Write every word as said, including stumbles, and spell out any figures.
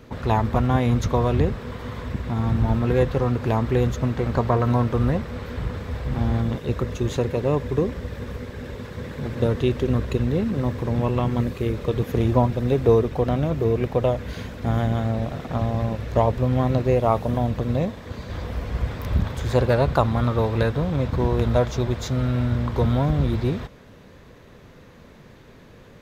Clamp అన్నా వేయించుకోవాలి. మామూలుగా అయితే రెండు క్లాంపులు వేయించుకుంటే ఇంకా బలంగా ఉంటుంది. ఇక్కడ చూసారు కదా, ఇప్పుడు ఇప్పుడు అటు ఇటు నొక్కింది. నొక్కడం వల్ల మనకి కొద్దిగా ఫ్రీగా ఉంటుంది. డోర్ కూడా డోర్లు కూడా ప్రాబ్లం అనేది రాకుండా ఉంటుంది. చూసారు కదా, కమ్మని రోగలేదు. మీకు ఇందాక చూపించిన గుమ్మం ఇది.